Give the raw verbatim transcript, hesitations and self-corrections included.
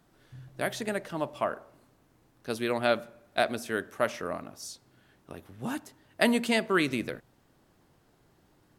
they're actually going to come apart because we don't have atmospheric pressure on us. You're like, what? And you can't breathe either.